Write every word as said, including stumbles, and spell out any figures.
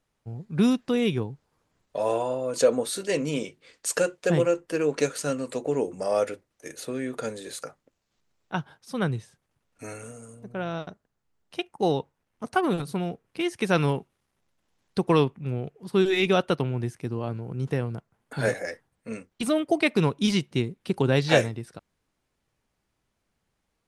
ルート営業。ああ、じゃあもうすでに使ってはい。もらってるお客さんのところを回るって、そういう感じですか？あ、そうなんです。うーだかん。ら、結構、まあ、多分、その、ケイスケさんのところも、そういう営業あったと思うんですけど、あの、似たような。その、はいはい。うん。既存顧客の維持って結構大事じはい。ゃないですか。